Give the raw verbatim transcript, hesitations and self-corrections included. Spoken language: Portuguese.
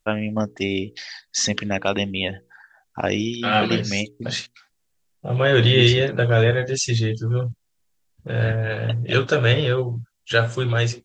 para me manter sempre na academia. Aí, Ah, mas infelizmente, acho que a maioria aí é- decidi. da galera é desse jeito, viu? É, eu também, eu já fui mais